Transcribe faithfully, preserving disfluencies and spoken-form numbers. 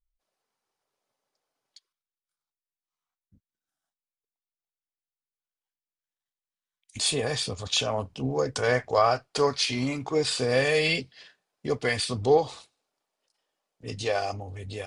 Sì, adesso facciamo due, tre, quattro, cinque, sei. Io penso, boh, vediamo, vediamo.